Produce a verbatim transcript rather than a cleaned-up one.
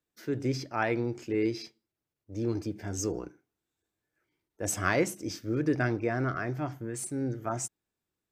für dich eigentlich die und die Person? Das heißt, ich würde dann gerne einfach wissen, was